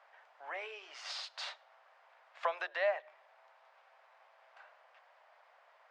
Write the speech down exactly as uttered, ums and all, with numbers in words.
raised from the dead.